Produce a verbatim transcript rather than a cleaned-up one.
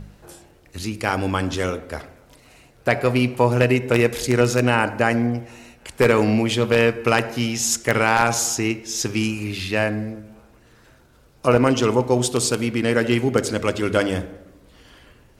Říká mu manželka. Takový pohledy, to je přirozená daň, kterou mužové platí z krásy svých žen. Ale manžel Vokousto se Výby nejraději vůbec neplatil daně.